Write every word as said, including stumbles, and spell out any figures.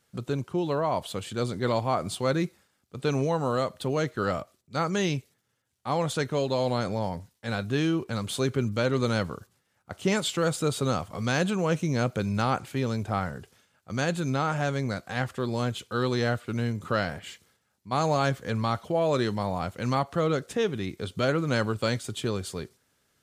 but then cool her off so she doesn't get all hot and sweaty, but then warm her up to wake her up. Not me. I want to stay cold all night long, and I do, and I'm sleeping better than ever. I can't stress this enough. Imagine waking up and not feeling tired. Imagine not having that after lunch, early afternoon crash. My life and my quality of my life and my productivity is better than ever thanks to Chili Sleep.